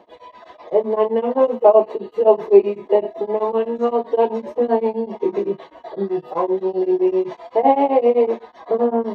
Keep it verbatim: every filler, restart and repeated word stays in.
And I never felt it so great that no one was done trying to be, and finally we, hey, uh,